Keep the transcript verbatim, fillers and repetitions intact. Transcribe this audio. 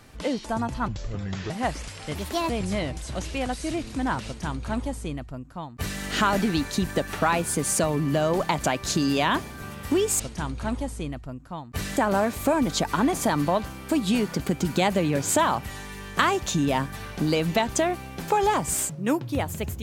utan att handpenning behövs. Registrera dig nu och spela till rytmerna på tamtam casino punkt com. How do we keep the prices so low at IKEA? We på tamtam casino punkt com sell our furniture unassembled for you to put together yourself. IKEA, live better for less. Nokia sextio